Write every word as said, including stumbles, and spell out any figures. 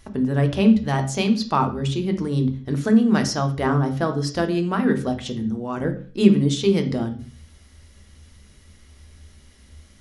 happened that I came to that same spot where she had leaned, and flinging myself down, I fell to studying my reflection in the water, even as she had done.